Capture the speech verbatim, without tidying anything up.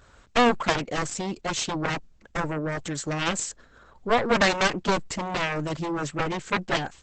"Oh," cried Elsie, as she wept over Walter's loss, "what would I not give to know that he was ready for death!